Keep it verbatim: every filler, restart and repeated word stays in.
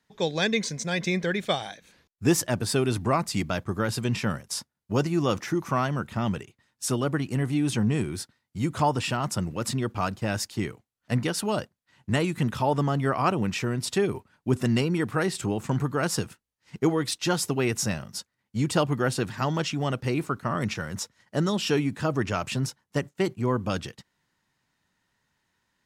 Local lending since nineteen thirty-five. This episode is brought to you by Progressive Insurance. Whether you love true crime or comedy, celebrity interviews or news, you call the shots on what's in your podcast queue. And guess what? Now you can call them on your auto insurance too with the Name Your Price tool from Progressive. It works just the way it sounds. You tell Progressive how much you want to pay for car insurance, and they'll show you coverage options that fit your budget.